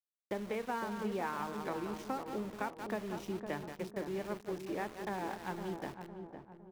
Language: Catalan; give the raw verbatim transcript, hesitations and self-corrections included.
També va enviar al califa un cap kharigita que s'havia refugiat a Amida.